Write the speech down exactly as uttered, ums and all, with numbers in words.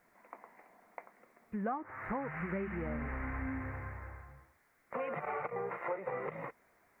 Blog Talk Radio.